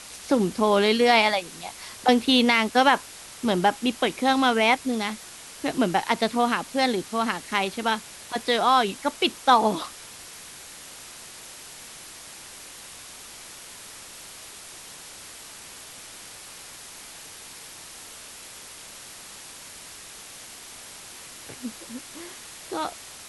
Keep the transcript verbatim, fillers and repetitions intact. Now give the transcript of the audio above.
สุ่มโทรเรื่อยๆอะไรอย่างเงี้ยบางทีนางก็แบบเหมือนแบบมีเปิดเครื่องมาแวบนึงนะเพื่อเหมือนแบบอาจจะโทรหาเพื่อนหรือโทรหาใครใช่ป่ะพอเจออ้ออย่างงี้ก็ปิดต่อก็